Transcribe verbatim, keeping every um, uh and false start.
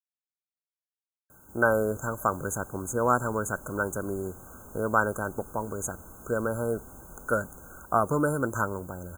ในทางฝั่งบริษัทผมเชื่อว่าทางบริษัทกำลังจะมีนโยบายในการปกป้องบริษัทเพื่อไม่ให้เกิดเอ่อเพื่อไม่ให้มันพังลงไปนะ